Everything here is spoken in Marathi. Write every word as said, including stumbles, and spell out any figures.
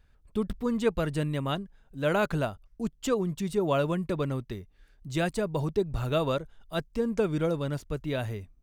तुटपुंजे पर्जन्यमान लडाखला उच्च उंचीचे वाळवंट बनवते, ज्याच्या बहुतेक भागावर अत्यंत विरळ वनस्पती आहे.